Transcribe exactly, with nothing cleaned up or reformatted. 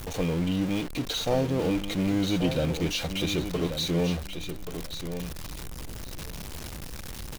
von Oliven, Getreide und Gemüse die landwirtschaftliche Produktion.